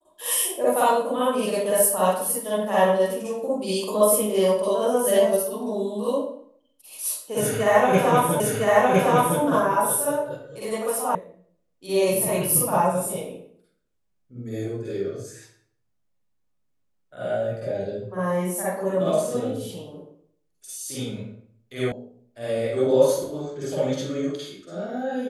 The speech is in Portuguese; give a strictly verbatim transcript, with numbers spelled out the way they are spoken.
Eu falo com uma amiga que as quatro se trancaram dentro de um cubículo, acenderam todas as ervas do mundo, respiraram aquela, respiraram aquela fumaça e depois falaram. E aí saiu do Tsubasa, assim. Meu Deus. Ai, cara. Mas Sakura é muito Nossa, bonitinho. sim. Eu, é, eu gosto principalmente do Yuki. Ai,